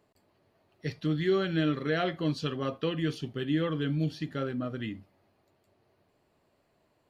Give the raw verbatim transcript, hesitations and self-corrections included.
Estudió en el Real Conservatorio Superior de Música de Madrid.